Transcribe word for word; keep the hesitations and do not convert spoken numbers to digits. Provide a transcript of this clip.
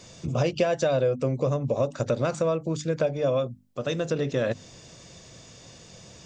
भाई क्या चाह रहे हो? तुमको हम बहुत खतरनाक सवाल पूछ ले ताकि आवाज पता ही ना चले क्या है।